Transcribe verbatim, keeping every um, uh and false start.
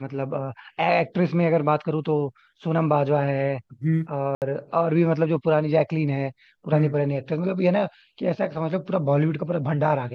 मतलब एक्ट्रेस में अगर बात करूँ तो सोनम बाजवा है, हम्म। और और भी मतलब जो पुरानी जैकलीन है, पुरानी हम्म। पुरानी एक्ट्रेस, मतलब ये ना कि ऐसा समझ लो पूरा बॉलीवुड का पूरा भंडार आ